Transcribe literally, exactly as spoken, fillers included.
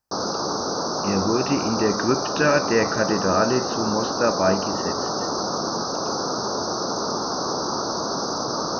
Er wurde in der Krypta der Kathedrale zu Mostar beigesetzt.